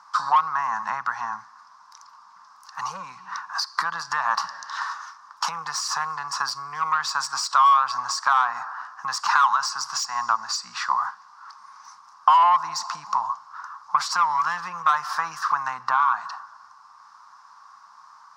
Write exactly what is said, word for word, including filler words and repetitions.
one man, Abraham, and he, as good as dead, came descendants as numerous as the stars in the sky and as countless as the sand on the seashore. All these people were still living by faith when they died.